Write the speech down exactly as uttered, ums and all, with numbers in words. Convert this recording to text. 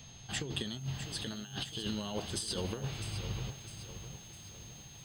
Natural Guinea is going to match in well with the silver.